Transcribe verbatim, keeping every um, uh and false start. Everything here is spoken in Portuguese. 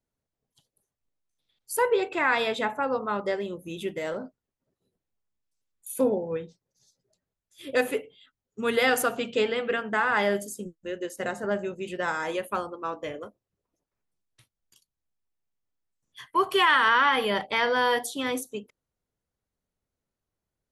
Sabia que a Aya já falou mal dela em um vídeo dela? Foi. Eu fi- Mulher, eu só fiquei lembrando da Aya. Eu disse assim, meu Deus, será que ela viu o vídeo da Aya falando mal dela? Porque a Aya, ela tinha explicado.